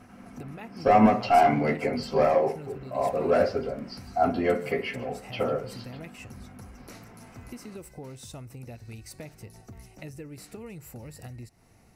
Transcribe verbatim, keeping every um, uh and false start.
Summertime weekends swell with other residents and the occasional tourist. This is of course something that we expected, as the restoring force and this